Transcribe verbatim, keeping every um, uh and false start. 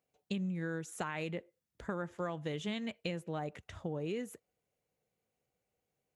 in your side peripheral vision is like toys.